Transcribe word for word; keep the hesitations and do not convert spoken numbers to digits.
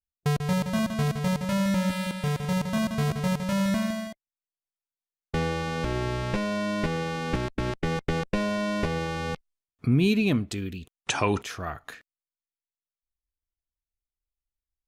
Medium-duty tow truck.